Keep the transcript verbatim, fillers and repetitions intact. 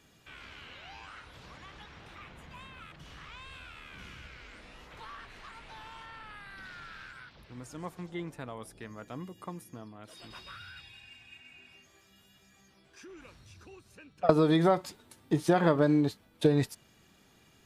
Du musst immer vom Gegenteil ausgehen, weil dann bekommst du am meisten. Also wie gesagt, ich sage ja, wenn ich nichts